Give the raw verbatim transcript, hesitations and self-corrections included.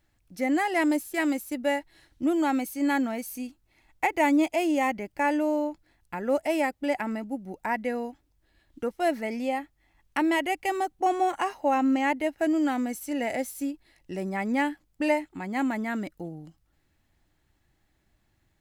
Dzenalia ame sia ame si be nunɔamesi nanɔ esi, eɖanye eya ɖeka loo alo eya kple ame bubu aɖewo. Ɖoƒe evelia, ame aɖeke mekpɔ mɔ axɔ ame aɖe ƒe nunɔamesi le esi le nyanya kple manyamanya me o.